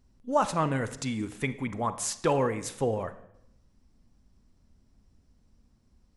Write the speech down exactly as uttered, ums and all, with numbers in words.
What on earth do you think we'd want stories for?